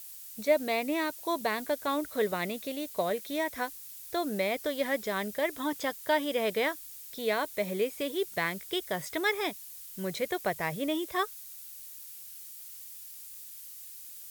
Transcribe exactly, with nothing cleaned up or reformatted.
जब मैंने आपको बैंक अकाउंट खुलवाने के लिए कॉल किया था, तो मैं तो यह जानकर भौंचक्का ही रह गया कि आप पहले से ही बैंक के कस्टमर हैं। मुझे तो पता ही नहीं था।